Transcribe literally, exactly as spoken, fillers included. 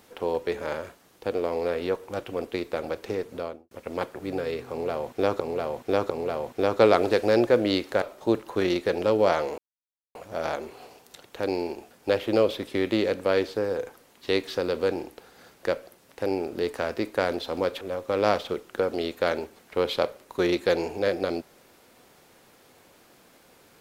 โทรไปหาท่านรองนายกรัฐมนตรีต่างประเทศดอนปรมัตถ์วินัยของเราแล้วของเราแล้วของเราแล้วก็หลังจากนั้นก็มีการพูดคุยกันระหว่างท่าน National Security Advisor Jake Sullivan กับท่านเลขาธิการสมชแล้วก็ล่าสุดก็มีการโทรศัพท์คุยกันแนะนำ